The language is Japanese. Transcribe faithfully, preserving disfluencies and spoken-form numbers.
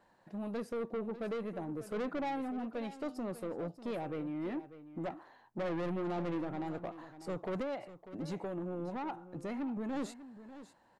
本当にそういう広告が出てたんで、それくらいの本当に一つのその大きいアベニューが、ウェルモンアベニューだかなんだか、そこで事故の方が全部の